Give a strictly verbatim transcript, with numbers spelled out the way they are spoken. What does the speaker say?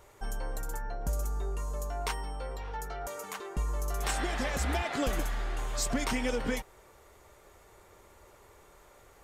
Smith has Macklin. Speaking of the big